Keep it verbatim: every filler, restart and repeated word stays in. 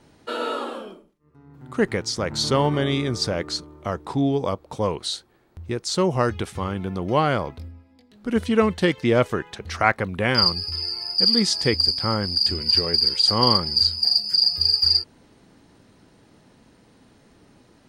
Crickets, like so many insects, are cool up close, yet so hard to find in the wild. But if you don't take the effort to track them down, at least take the time to enjoy their songs.